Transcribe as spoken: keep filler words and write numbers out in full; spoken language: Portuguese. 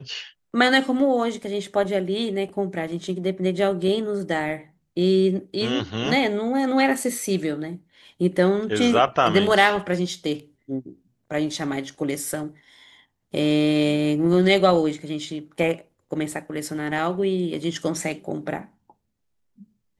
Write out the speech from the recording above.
Mas não é como hoje, que a gente pode ir ali, né, comprar. A gente tinha que depender de alguém nos dar. E, e Uhum, né, não, é, não era acessível, né? Então tinha, demorava exatamente. pra gente ter, pra gente chamar de coleção. É, não é igual hoje, que a gente quer começar a colecionar algo e a gente consegue comprar.